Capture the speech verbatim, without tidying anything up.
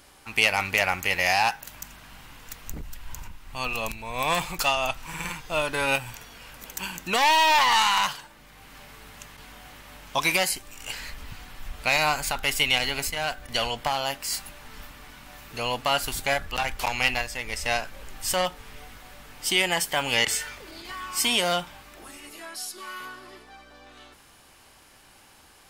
hampir hampir hampir ya. Alamak, kak, ada. No. Oke guys, kayak sampai sini aja guys ya. Jangan lupa like, jangan lupa subscribe, like, comment dan share guys ya. So, see you next time guys. See ya.